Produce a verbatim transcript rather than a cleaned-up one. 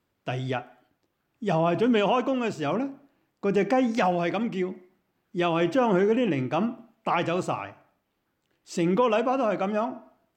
第二日又係準備開工嘅時候咧，嗰隻雞又係咁叫，又係將佢嗰啲靈感帶走晒。成個禮拜都係咁樣，